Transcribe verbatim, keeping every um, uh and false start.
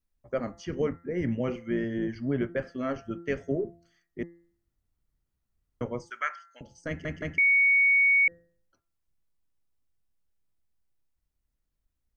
On va faire un petit roleplay et moi je vais jouer le personnage de Tero et on va se battre contre cinq